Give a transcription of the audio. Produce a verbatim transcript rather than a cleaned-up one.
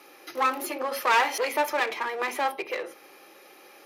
one single slice. At least that's what I'm telling myself, because